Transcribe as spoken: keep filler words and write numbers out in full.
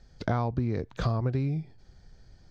albeit comedy.